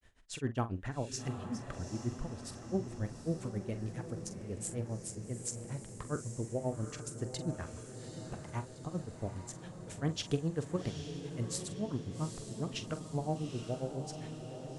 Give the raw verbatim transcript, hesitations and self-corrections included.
Sir John Powis and his party repulsed over and over again the efforts of the assailants against that part of the wall entrusted to them. But at other points, the French gained a footing and, swarming up, rushed up along the walls,